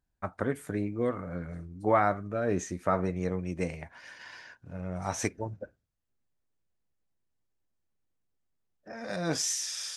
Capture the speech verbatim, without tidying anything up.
apre il frigo, eh, guarda e si fa venire un'idea. Eh, a seconda. Eh,